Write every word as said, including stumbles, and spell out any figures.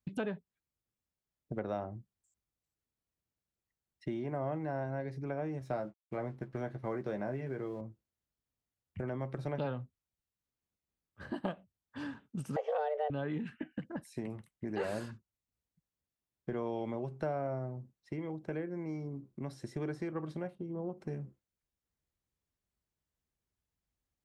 Historia. Es verdad. Sí, no, nada, nada que decirte la Gaby. O sea, claramente el personaje favorito de nadie, pero, pero no es más personaje. Claro. Nadie. Sí, literal. Pero me gusta, sí, me gusta leer y no sé si por decir otro personaje y me guste.